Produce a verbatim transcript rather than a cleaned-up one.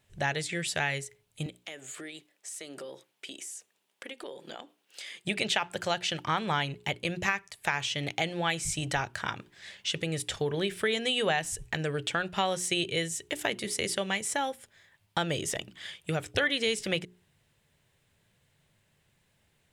That is your size in every single piece. Pretty cool, no? You can shop the collection online at impact fashion N Y C dot com. Shipping is totally free in the U S, and the return policy is, if I do say so myself, amazing. You have thirty days to make